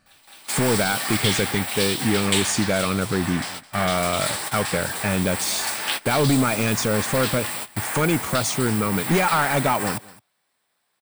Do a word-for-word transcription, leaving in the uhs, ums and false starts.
for that, because I think that you don't always see that on every beat uh, out there. And that's that would be my answer as far as but funny press room moment. Yeah, all right, I got one.